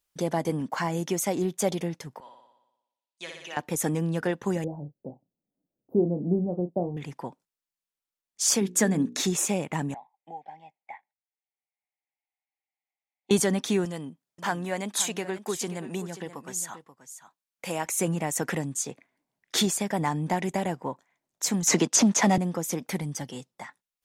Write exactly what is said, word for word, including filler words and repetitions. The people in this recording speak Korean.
받은 과외교사 일자리를 두고 연교 앞에서 능력을 보여야 할 때 뒤에는 민혁을 떠올리고 실전은 기세라며 모방했다. 이전에 기호는 박유하는 취객을 꾸짖는 민혁을 보고서 대학생이라서 그런지 기세가 남다르다라고 충숙이 칭찬하는 것을 들은 적이 있다.